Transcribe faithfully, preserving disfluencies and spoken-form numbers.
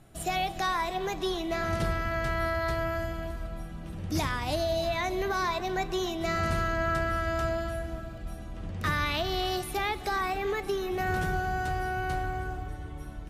सरकार मदीना लाए अनवार मदीना, आए सरकार मदीना